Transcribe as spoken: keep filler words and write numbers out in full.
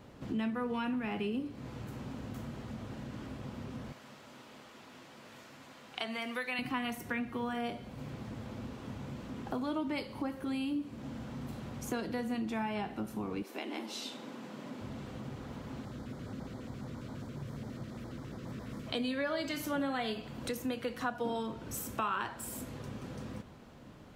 Number one, ready. And then we're gonna kind of sprinkle it a little bit quickly so it doesn't dry up before we finish. And you really just wanna like, just make a couple spots.